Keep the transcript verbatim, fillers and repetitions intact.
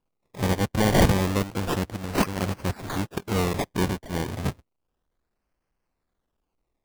On replonge dans l'homme dans sa dimension métaphysique euh, spirituelle.